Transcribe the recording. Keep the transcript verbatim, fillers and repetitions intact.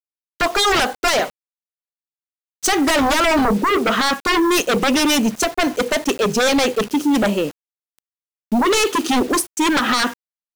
to Kawla toya caggal ñalowma gulɗo ha tolni e degereji capanɗe tati e jeenayi e kikiɗa he ngune kiki ustima ha